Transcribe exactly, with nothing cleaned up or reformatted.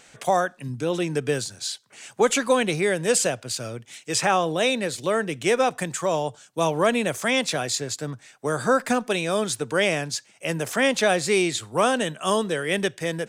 part in building the business. What you're going to hear in this episode is how Elaine has learned to give up control while running a franchise system where her company owns the brands and the franchisees run and own their independent